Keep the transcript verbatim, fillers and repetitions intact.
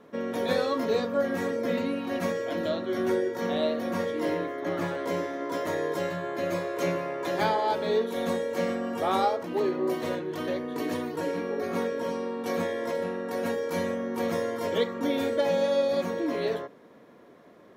There'll never be another magic line. How I miss Bob Wills and his Texas Regal. Take me back to yesterday.